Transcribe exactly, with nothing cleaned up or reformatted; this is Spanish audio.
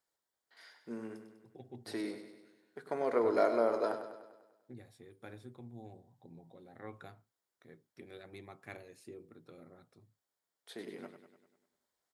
Mm, sí, es como regular, la verdad. Ya, sí, parece como, como con La Roca, que tiene la misma cara de siempre todo el rato. Sí, no.